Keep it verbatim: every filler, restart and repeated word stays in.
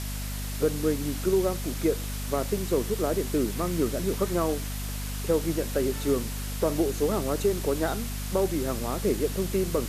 gần mười nghìn ki lô gam phụ kiện và tinh dầu thuốc lá điện tử mang nhiều nhãn hiệu khác nhau. Theo ghi nhận tại hiện trường, toàn bộ số hàng hóa trên có nhãn, bao bì hàng hóa thể hiện thông tin bằng